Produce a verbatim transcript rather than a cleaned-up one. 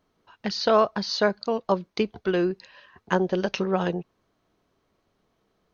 I saw a circle of deep blue and the little round